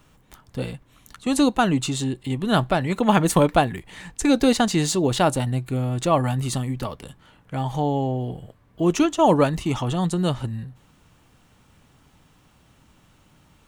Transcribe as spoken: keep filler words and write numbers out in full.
对，因为这个伴侣其实也不是讲伴侣，因为根本还没成为伴侣。这个对象其实是我下载那个交友软体上遇到的，然后我觉得交友软体好像真的很